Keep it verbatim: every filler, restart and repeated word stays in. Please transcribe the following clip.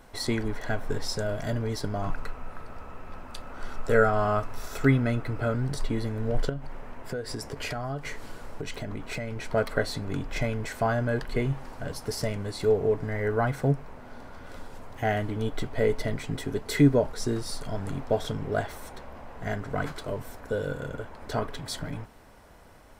You see we have this uh, enemies a mark. There are three main components to using water. First is the charge, which can be changed by pressing the change fire mode key. It's the same as your ordinary rifle. And you need to pay attention to the two boxes on the bottom left and right of the targeting screen.